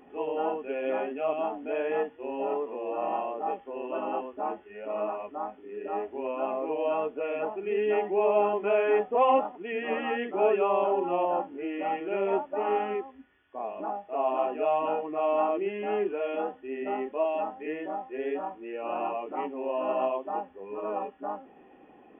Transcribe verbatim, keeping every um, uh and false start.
Zodea me sora sola sia Ligua roazes ligua me sos ligua iauna milesti Casta iauna milesti Baptistis nia ginoa Christus